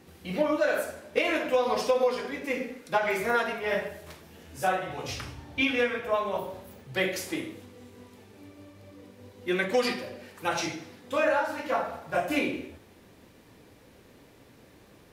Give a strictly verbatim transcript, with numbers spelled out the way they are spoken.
I moj udarac, eventualno što može biti, da ga iznenadim je zadnji bočni. Ili eventualno backspin. Jel me kužite? Znači, to je razlika da ti